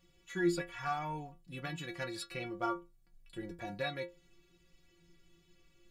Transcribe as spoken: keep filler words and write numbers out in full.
curious, like how you mentioned it kind of just came about during the pandemic.